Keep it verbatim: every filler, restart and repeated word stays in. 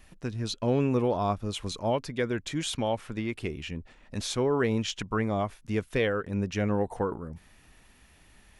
that his own little office was altogether too small for the occasion, and so arranged to bring off the affair in the general courtroom.